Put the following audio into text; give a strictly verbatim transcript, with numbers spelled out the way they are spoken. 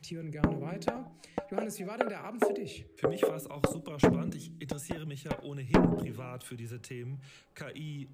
gerne weiter. Johannes, wie war denn der Abend für dich? Für mich war es auch super spannend. Ich interessiere mich ja ohnehin privat für diese Themen. K I